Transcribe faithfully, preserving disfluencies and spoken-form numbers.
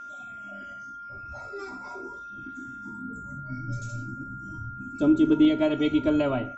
ચમચી બધી એકારે ભેગી કરી લેવાય.